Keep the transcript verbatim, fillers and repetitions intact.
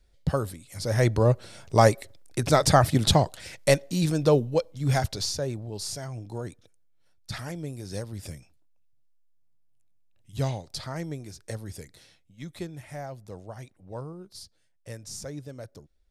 pervy and say, hey, bro, like, it's not time for you to talk. And even though what you have to say will sound great, timing is everything. Y'all, timing is everything. You can have the right words and say them at the